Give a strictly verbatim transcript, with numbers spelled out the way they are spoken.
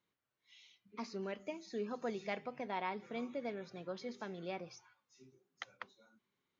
A su muerte, su hijo Policarpo quedará al frente de los negocios familiares.